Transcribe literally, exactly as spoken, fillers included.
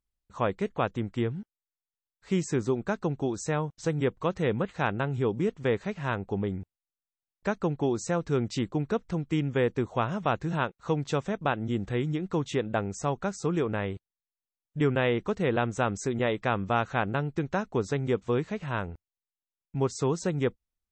khỏi kết quả tìm kiếm. Khi sử dụng các công cụ ét e o, doanh nghiệp có thể mất khả năng hiểu biết về khách hàng của mình. Các công cụ ét e o thường chỉ cung cấp thông tin về từ khóa và thứ hạng, không cho phép bạn nhìn thấy những câu chuyện đằng sau các số liệu này. Điều này có thể làm giảm sự nhạy cảm và khả năng tương tác của doanh nghiệp với khách hàng. Một số doanh nghiệp